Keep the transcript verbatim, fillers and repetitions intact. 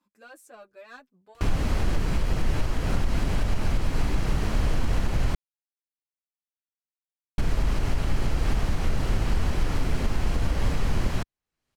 इतलो सगळ्यांत बरो